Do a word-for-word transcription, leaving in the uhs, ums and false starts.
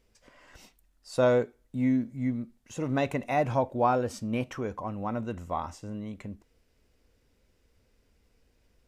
So you you sort of make an ad hoc wireless network on one of the devices, and you can